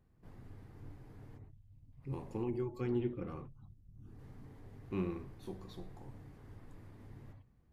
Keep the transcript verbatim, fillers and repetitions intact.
まあこの業界にいるから。うん、そっかそっか。